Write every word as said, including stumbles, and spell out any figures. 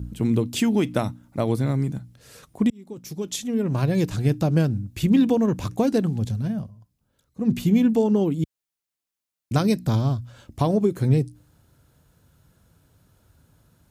좀 더 키우고 있다라고 생각합니다. 그리고 주거 침해를 만약에 당했다면 비밀번호를 바꿔야 되는 거잖아요. 그럼 비밀번호 당했다. 방호복이 굉장히